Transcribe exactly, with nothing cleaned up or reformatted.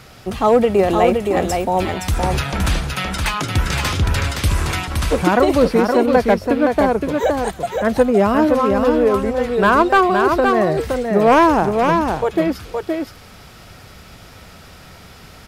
How did your How life did your transform? transform? கரும்பு சீசன்ல கட்டுக்கட்டா இருக்கும். நான் சொன்னேன் யார் வாங்குறது அப்படின்னு. நான் தான் சொன்னேன். வா வா. What is what is